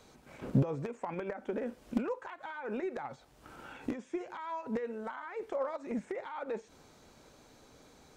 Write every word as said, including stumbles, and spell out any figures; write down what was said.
Does this familiar today? Look at our leaders. You see how they lie to us? You see how they